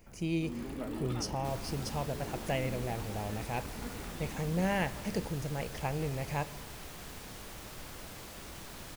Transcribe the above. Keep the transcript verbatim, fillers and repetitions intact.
ที่คุณชอบชื่นชอบและประทับใจในโรงแรมของเรานะครับในครั้งหน้าถ้าเกิดคุณจะมาอีกครั้งหนึ่งนะครับ